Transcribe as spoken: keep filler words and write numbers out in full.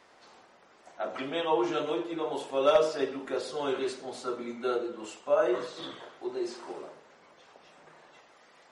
A primeira, hoje à noite, vamos falar se a educação é responsabilidade dos pais ou da escola.